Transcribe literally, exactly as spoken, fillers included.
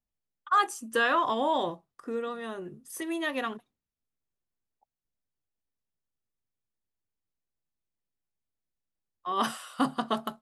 아, 진짜요? 어, 그러면 스미냑이랑, 아,